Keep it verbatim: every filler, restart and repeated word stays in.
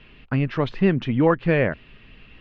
I entrust him to your care.